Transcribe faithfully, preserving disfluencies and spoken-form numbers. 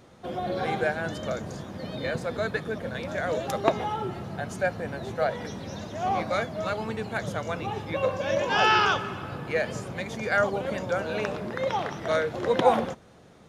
Leave their hands close. Yeah, so go a bit quicker now, use your arrow. Go, go. And step in and strike. You go, like when we do Pakistan, one each, you go. Yes, make sure you arrow walk in, don't lean. Go, walk on.